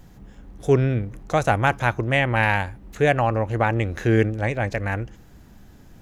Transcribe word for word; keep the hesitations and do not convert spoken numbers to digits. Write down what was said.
คุณก็สามารถพาคุณแม่มาเพื่อนอนโรงพยาบาลหนึ่งคืนหลังจากนั้น